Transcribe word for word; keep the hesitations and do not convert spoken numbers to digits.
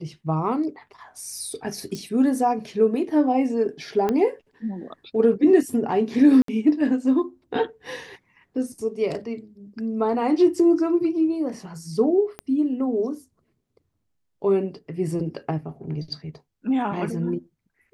Ich waren, was also, ich würde sagen, kilometerweise Schlange Oh Gott. oder mindestens ein Kilometer so. Das ist so die die meine Einschätzung ist irgendwie gewesen. Es war so viel los und wir sind einfach umgedreht. Ja, oder? Also, ne